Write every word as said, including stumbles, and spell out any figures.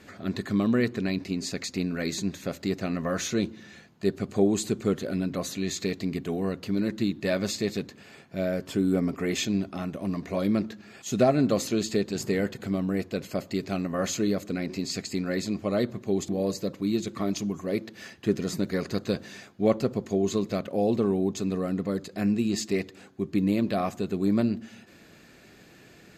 And to commemorate the nineteen sixteen Rising fiftieth anniversary, they propose to put an industrial estate in Gweedore, a community devastated uh, through immigration and unemployment. So that industrial estate is there to commemorate that fiftieth anniversary of the nineteen sixteen Rising. What I proposed was that we as a council would write to the Risnagiltata what a proposal that all the roads and the roundabouts in the estate would be named after the women